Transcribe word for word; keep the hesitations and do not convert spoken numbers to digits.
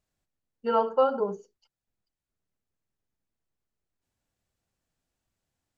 E logo foi o doce.